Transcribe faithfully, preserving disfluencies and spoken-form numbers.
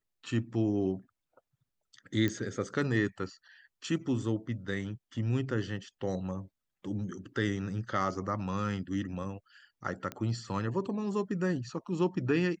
tipo esse- essas canetas, tipo Zolpidem, que muita gente toma, o- tem em casa da mãe, do irmão, aí tá com insônia, vou tomar um Zolpidem, só que o Zolpidem